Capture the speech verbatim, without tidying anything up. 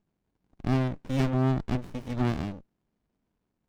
yung yung M C Q